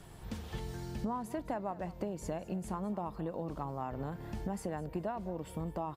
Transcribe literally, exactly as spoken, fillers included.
Müasir təbabətdə isə insanın daxili orqanlarını, məsələn, qida borusunun daxili